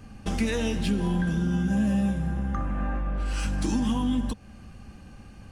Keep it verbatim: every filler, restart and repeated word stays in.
के जो मिलने तू हमको